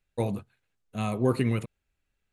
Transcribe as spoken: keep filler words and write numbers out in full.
world uh, working with